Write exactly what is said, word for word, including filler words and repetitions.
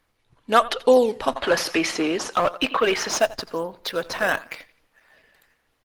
Not all poplar species are equally susceptible to attack.